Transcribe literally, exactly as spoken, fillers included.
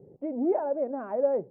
กินเหี้ยอะไรไม่เห็นหายเลย